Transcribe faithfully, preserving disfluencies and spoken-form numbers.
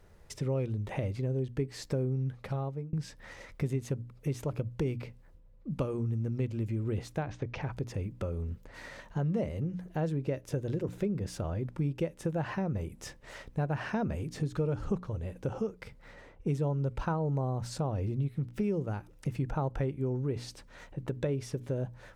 Mister Island head, you know, those big stone carvings, because it's a it's like a big bone in the middle of your wrist. That's the capitate bone. And then as we get to the little finger side, we get to the hamate. Now the hamate has got a hook on it. The hook is on the palmar side, and you can feel that if you palpate your wrist at the base of the